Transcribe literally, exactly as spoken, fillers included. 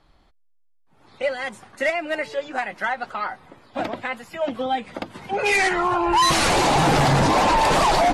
Hey lads, today I'm going to show you how to drive a car. Put on pants of steel and go like...